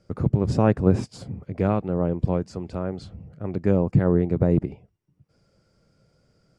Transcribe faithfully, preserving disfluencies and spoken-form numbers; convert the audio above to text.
a couple of cyclists, a gardener I employed sometimes, and a girl carrying a baby.